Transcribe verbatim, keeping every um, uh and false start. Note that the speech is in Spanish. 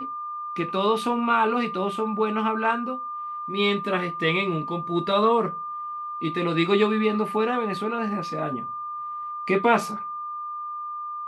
que todos son malos y todos son buenos hablando mientras estén en un computador. Y te lo digo yo viviendo fuera de Venezuela desde hace años. ¿Qué pasa?